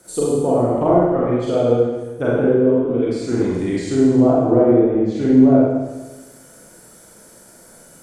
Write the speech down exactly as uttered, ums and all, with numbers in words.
so far apart from each other that they're the ultimate extremes, the extreme right and the extreme left.